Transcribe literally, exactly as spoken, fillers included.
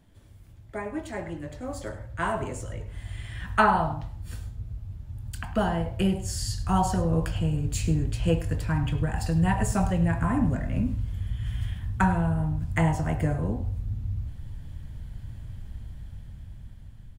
by which I mean the toaster, obviously. Um, but it's also okay to take the time to rest, and that is something that I'm learning um, as I go.